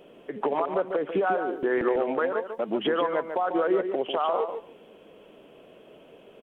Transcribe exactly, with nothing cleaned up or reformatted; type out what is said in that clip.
el comando especial de los bomberos, me pusieron en el patio ahí esposado.